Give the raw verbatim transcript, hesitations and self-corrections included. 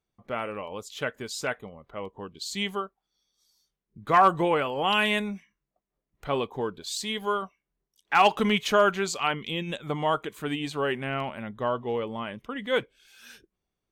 Not bad at all. Let's check this second one. Pellicord Deceiver. Gargoyle Lion. Pellicord Deceiver. Alchemy Charges. I'm in the market for these right now. And a Gargoyle Lion. Pretty good.